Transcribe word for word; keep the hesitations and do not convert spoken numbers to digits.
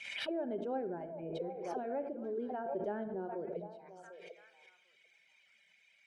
You're on a joyride, Major, so I reckon we'll leave out the dime novel adventures.